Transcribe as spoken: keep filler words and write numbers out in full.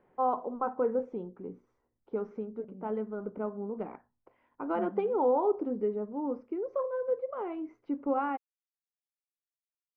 Ó, uma coisa simples, que eu sinto que tá Hum, levando pra algum lugar. Agora, eu tenho uhum. outros déjà vus que não são nada demais. Tipo, ah,